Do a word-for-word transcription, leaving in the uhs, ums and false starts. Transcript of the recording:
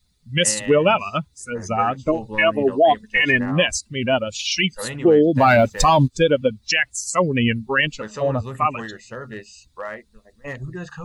Miss Willella says I don't ever want any nest made out of sheep's so anyways, wool by a tomtit of the Jacksonian branch of ornithology. Looking for your service, right? They're like, man, who does